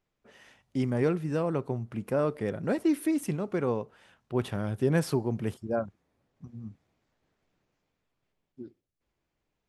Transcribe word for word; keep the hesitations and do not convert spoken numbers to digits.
Y me había olvidado lo complicado que era. No es difícil, ¿no? Pero, pucha, tiene su complejidad. Ujú.